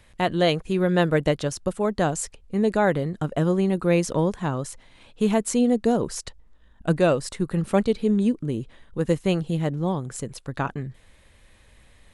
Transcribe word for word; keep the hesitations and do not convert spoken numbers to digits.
At length he remembered that just before dusk, in the garden of Evelina Gray's old house, he had seen a ghost, a ghost who confronted him mutely with a thing he had long since forgotten.